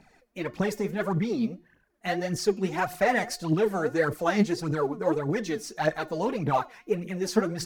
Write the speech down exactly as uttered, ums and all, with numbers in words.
in a place they've never been, and then simply have FedEx deliver their flanges or their, or their widgets at, at the loading dock in, in this sort of